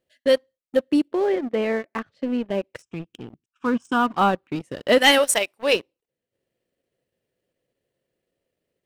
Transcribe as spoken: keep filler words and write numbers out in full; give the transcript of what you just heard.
that the people in there actually like Stray Kids for some odd reason. And I was like, wait,